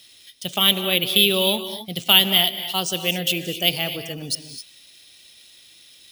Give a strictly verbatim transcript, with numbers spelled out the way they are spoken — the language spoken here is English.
to find a way to heal and to find that positive energy that they have within themselves.